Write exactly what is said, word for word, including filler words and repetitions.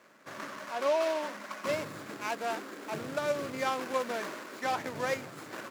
And all this as a, a lone young woman gyrates